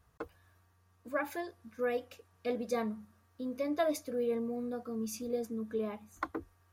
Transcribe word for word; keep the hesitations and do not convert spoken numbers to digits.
Rufus Drake, el villano, intenta destruir el mundo con misiles nucleares.